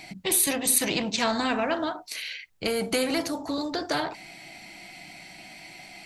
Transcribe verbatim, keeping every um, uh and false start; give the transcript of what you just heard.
Bir sürü bir sürü imkanlar var ama e, devlet okulunda da